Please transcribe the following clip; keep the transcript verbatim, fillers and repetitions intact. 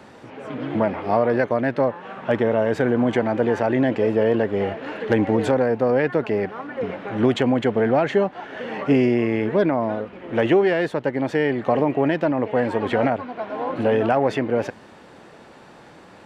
Bueno, ahora ya con esto hay que agradecerle mucho a Natalia Salinas, que ella es la, que, la impulsora de todo esto, que lucha mucho por el barrio. Y bueno, la lluvia, eso hasta que no sea el cordón cuneta no lo pueden solucionar. El agua siempre va a ser.